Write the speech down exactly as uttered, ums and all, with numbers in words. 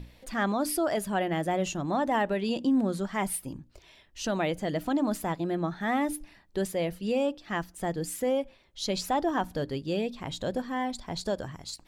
تماس و اظهار نظر شما درباره این موضوع هستیم. شماره تلفن مستقیم ما هست دو صفر یک هفت صفر سه شش هفت یک هشت هشت هشت هشت.